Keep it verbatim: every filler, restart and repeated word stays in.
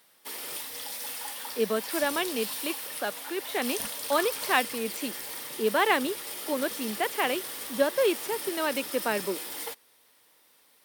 এবছর আমার নেটফ্লিক্স সাবস্ক্রিপশনে অনেক ছাড় পেয়েছি। এবার আমি কোনো চিন্তা ছাড়াই যত ইচ্ছা সিনেমা দেখতে পারবো।